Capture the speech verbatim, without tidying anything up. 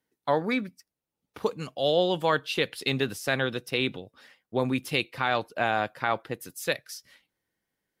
Are we putting all of our chips into the center of the table when we take Kyle uh, Kyle Pitts at six?